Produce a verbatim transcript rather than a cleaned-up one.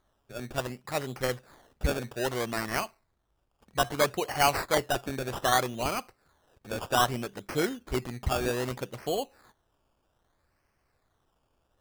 and having cousin Kev, Kevin Porter remain out. But do they put House straight back into the starting lineup? Do they start him at the two, keeping Koyalenic at the four?